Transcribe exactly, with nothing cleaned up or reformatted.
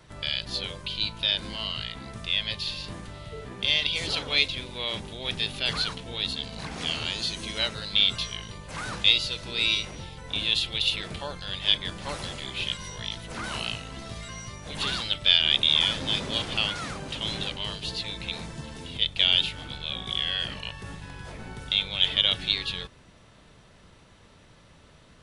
that, so keep that in mind. Damn it. And here's a way to uh, avoid the effects of poison, guys, if you ever need to. Basically, you just switch to your partner and have your partner do shit for you for a while. Which isn't a bad idea, and I love how Tomes of Arms two can hit guys from below. Yeah. And you want to head up here to